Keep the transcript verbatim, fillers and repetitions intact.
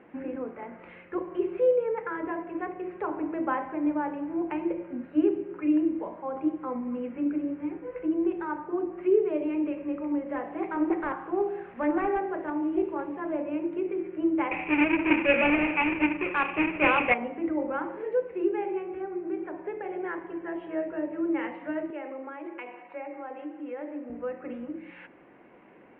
Feel होता है। तो इसीलिए मैं आज आपके साथ इस टॉपिक पे बात करने वाली हूँ। एंड ये क्रीम बहुत ही अमेजिंग क्रीम है। क्रीम में आपको थ्री वेरिएंट देखने को मिल जाते हैं। अब मैं आपको वन बाय वन बताऊंगी कि कौन सा वेरिएंट किस स्किन टाइप के लिए सूटेबल है एंड इससे आपको क्या बेनिफिट होगा। जो थ्री वेरिएंट है उनमें सबसे पहले मैं आपके साथ शेयर कर रही हूँ नेचुरल कैमोमाइल एक्सट्रैक्ट वाली हेयर रिमूवर क्रीम।